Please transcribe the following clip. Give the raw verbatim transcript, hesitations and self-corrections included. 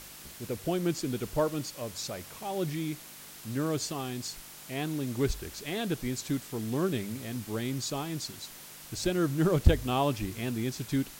with appointments in the departments of psychology, neuroscience, and linguistics, and at the Institute for Learning and Brain Sciences, the Center of Neurotechnology, and the Institute